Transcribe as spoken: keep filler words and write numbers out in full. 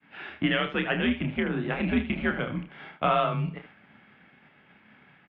You know, it's like, I know you can hear, I know you can hear him. Um,